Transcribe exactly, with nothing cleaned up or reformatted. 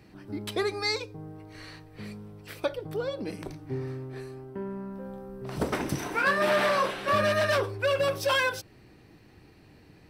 Are you kidding me? You fucking played me. No, no, no, no, no, no, no, no, no, I'm shy, I'm shy.